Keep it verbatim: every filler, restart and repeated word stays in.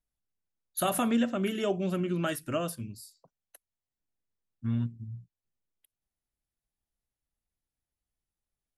Só a família, a família e alguns amigos mais próximos. Hum.